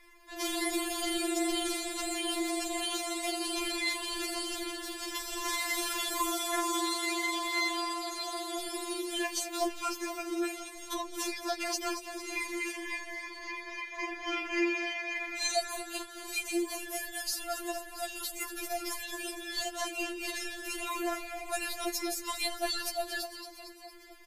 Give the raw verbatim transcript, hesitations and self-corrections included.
Buenas noches,